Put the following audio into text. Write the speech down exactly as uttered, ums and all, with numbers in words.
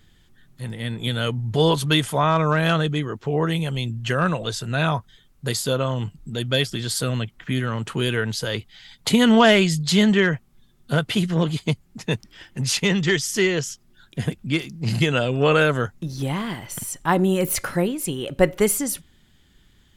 And, and, you know, bullets be flying around. They be reporting. I mean, journalists. And now they sit on, they basically just sit on the computer on Twitter and say, ten ways gender uh, people get gender cis, get, you know, whatever. Yes. I mean, it's crazy. But this is